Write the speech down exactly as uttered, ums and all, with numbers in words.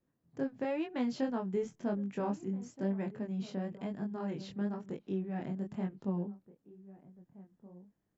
The very mention of this term draws instant recognition and acknowledgement of the area and the temple.